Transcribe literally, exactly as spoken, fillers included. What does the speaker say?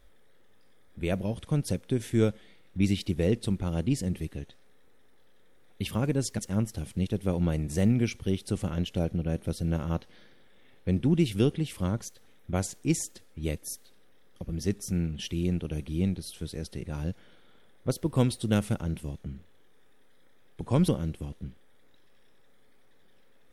Wer braucht Konzepte für, wie sich die Welt zum Paradies entwickelt? Ich frage das ganz ernsthaft, nicht etwa um ein Zen-Gespräch zu veranstalten oder etwas in der Art. Wenn du dich wirklich fragst, was ist jetzt, ob im Sitzen, stehend oder gehend, ist fürs Erste egal, was bekommst du da für Antworten? Bekommst du Antworten?